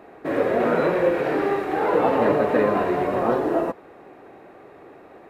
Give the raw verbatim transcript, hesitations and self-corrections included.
Aspetta, tre,